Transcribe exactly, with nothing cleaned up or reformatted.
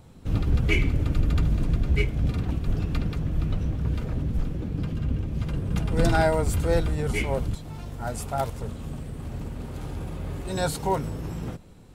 When I was twelve years old, I started in a school.